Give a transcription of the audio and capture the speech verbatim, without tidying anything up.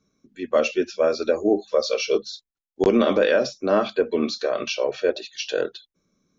wie beispielsweise der Hochwasserschutz, wurden aber erst nach der Bundesgartenschau fertiggestellt.